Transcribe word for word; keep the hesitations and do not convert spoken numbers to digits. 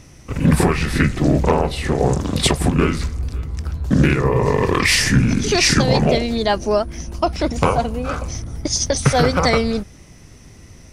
Une fois j'ai fait le tour ben, sur, euh, sur Fall Guys. Mais euh, je suis. Je, je suis savais vraiment... que t'avais mis la voix. Oh, je le ah. savais. Je savais que t'avais mis.